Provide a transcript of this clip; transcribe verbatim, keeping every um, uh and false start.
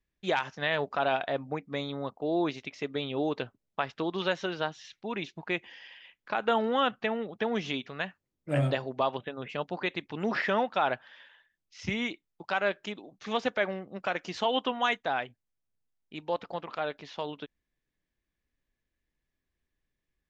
e arte, né? O cara é muito bem em uma coisa e tem que ser bem em outra. Faz todas essas artes por isso, porque cada uma tem um, tem um jeito, né? É Aham. derrubar você no chão, porque, tipo, no chão, cara, se o cara que. Se você pega um, um cara que só luta Muay Thai e bota contra o cara que só luta